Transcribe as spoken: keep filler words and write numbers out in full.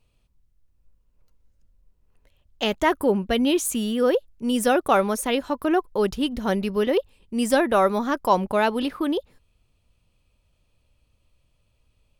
এটা কোম্পানীৰ চি ই অ ই নিজৰ কৰ্মচাৰীসকলক অধিক ধন দিবলৈ নিজৰ দৰমহা কম কৰা বুলি শুনি